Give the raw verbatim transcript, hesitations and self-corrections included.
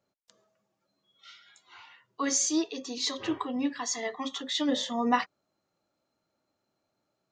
Aussi est-il surtout connu grâce à la construction de son remarquable